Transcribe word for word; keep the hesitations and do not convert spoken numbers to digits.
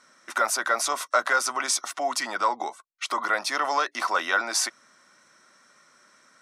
И в конце концов оказывались в паутине долгов, что гарантировало их лояльность.